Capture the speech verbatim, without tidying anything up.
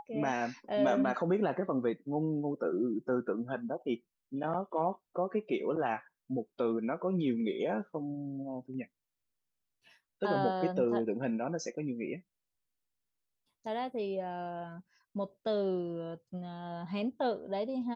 mà mà mà không biết là cái phần việc ngôn ngôn từ từ tượng hình đó thì nó có có cái kiểu là một từ nó có nhiều nghĩa không Thu Nhật? Tức là một cái từ tượng hình đó nó sẽ có nhiều nghĩa. Thật ra thì uh, một từ uh, Hán tự đấy đi ha,